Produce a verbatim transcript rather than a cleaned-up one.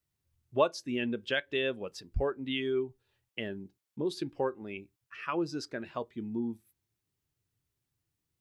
What's the end objective? What's important to you? And most importantly, how is this going to help you move